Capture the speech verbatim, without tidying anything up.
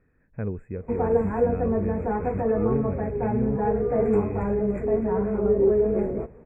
Hello, szia!